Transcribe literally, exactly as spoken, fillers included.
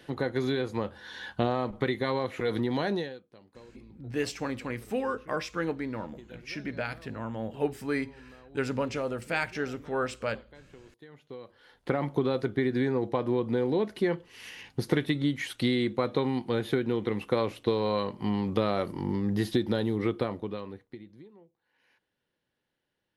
как известно, приковавшее внимание. This twenty twenty-four, our spring will be normal. It should be back to normal. Hopefully, there's a bunch of other factors, of course, but тем, что Трамп куда-то передвинул подводные лодки стратегические, и потом сегодня утром сказал, что да, действительно они уже там, куда он их передвинул.